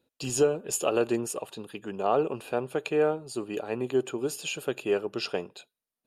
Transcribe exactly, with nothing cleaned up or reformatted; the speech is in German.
Dieser ist allerdings auf den Regional- und Fernverkehr sowie einige touristische Verkehre beschränkt.